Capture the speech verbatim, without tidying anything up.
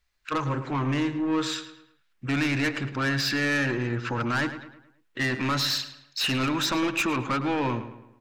Para jugar con amigos, yo le diría que puede ser eh, Fortnite. Eh, más, si no le gusta mucho el juego